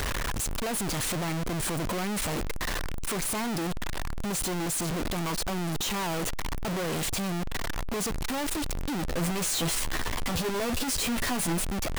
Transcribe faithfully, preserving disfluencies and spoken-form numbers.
It's pleasanter for them than for the grown folk. For Sandy, Mister and Missus MacDonald's only child, a boy of ten, was a perfect imp of mischief, and he led his two cousins into